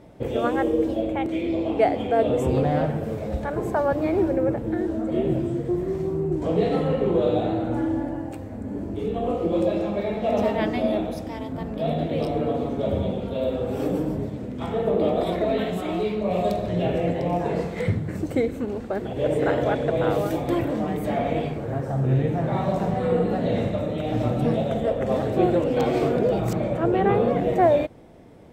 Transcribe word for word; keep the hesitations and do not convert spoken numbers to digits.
banget kayak nggak bagus ini karena salonnya ini bener-bener caranya ngapus karatan gitu deh. Di bukan terserah kuat ketawa kameranya kayak